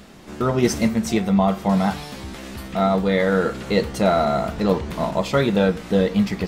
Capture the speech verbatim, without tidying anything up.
earliest infancy of the mod format, uh, where it uh, it'll I'll show you the the intricacies